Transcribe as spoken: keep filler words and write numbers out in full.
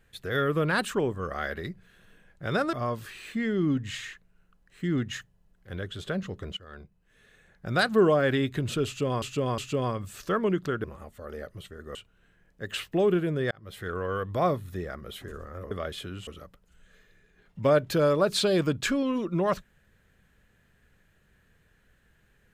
They're the natural variety. And then of huge, huge and existential concern. And that variety consists of, of, of thermonuclear, I don't know how far the atmosphere goes, exploded in the atmosphere or above the atmosphere. I don't know, devices goes up. But uh, let's say the two North